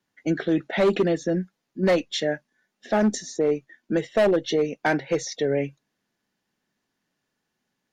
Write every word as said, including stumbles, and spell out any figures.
include paganism, nature, fantasy, mythology, and history.